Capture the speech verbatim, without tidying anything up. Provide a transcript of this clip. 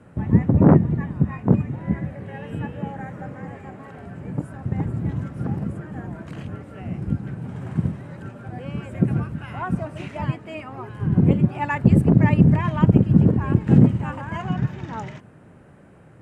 Ela disse que para ir para lá tem que ir de carro, para ir de carro até lá no final.